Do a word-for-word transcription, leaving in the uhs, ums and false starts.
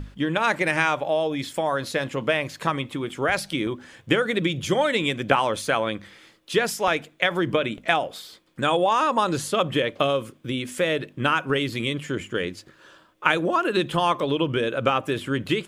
You're not going to have all these foreign central banks coming to its rescue. They're going to be joining in the dollar selling just like everybody else. Now, while I'm on the subject of the Fed not raising interest rates, I wanted to talk a little bit about this ridiculous